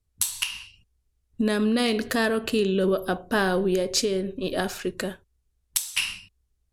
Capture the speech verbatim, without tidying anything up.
Nam Nile kato ki i lobo apar wi acel i Afrika.